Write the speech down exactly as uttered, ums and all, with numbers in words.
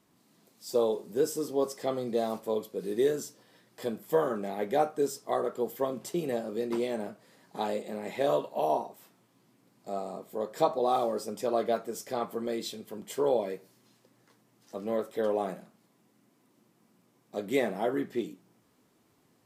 So this is what's coming down, folks, but it is confirmed. Now, I got this article from Tina of Indiana, I and I held off uh, for a couple hours until I got this confirmation from Troy of North Carolina. Again, I repeat,